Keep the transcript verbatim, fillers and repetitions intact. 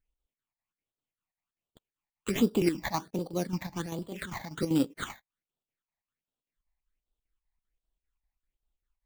Utilitzat pel govern federal dels Estats Units.